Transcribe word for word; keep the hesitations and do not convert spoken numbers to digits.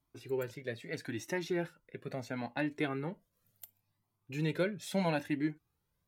psychopathique là-dessus. Est-ce que les stagiaires et potentiellement alternants d'une école sont dans la tribu?